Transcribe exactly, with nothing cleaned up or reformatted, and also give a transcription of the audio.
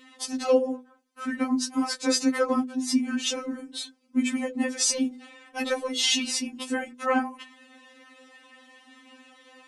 So, our dogs asked us to go up and see our showrooms, which we had never seen, and of which she seemed very proud.